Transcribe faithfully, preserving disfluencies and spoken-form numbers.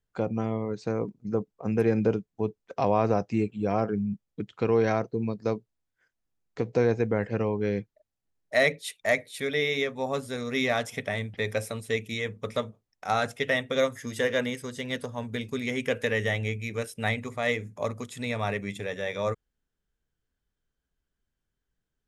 करना वैसा, मतलब अंदर ही अंदर बहुत आवाज आती है कि यार इन- कुछ करो यार तुम, मतलब कब तक ऐसे बैठे रहोगे। एक्च एक्चुअली ये बहुत जरूरी है आज के टाइम पे, कसम से कि ये मतलब आज के टाइम पे अगर हम फ्यूचर का नहीं सोचेंगे तो हम बिल्कुल यही करते रह जाएंगे कि बस नाइन टू फाइव और कुछ नहीं हमारे बीच रह जाएगा। और